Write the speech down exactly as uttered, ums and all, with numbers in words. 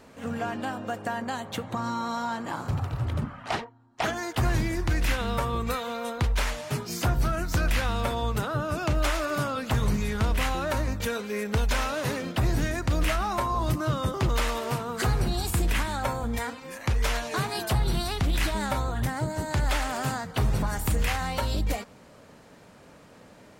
रुलाना बताना छुपाना, कहीं भी जाओ ना सफर सजाओ ना, यूं ही हवाएं चली न जाए इन्हें बुलाओ ना, हमें सिखाओ ना, अरे चले भी जाओ ना, तुम पास आए